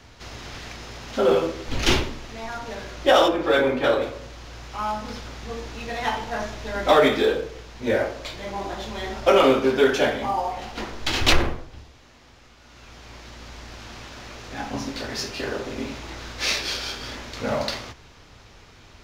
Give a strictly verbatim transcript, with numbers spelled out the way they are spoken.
Hello. May I help you? Yeah, I'm looking for Edwin Kelly. Um, who's, who, you're going to have to press the third. Already did. Yeah. They won't let you in? Oh, no, no, they're, they're checking. Oh, okay. Yeah, it wasn't very secure, maybe. No.